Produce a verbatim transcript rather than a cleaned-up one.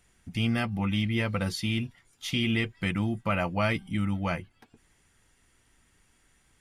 Argentina, Bolivia, Brasil, Chile, Perú, Paraguay y Uruguay.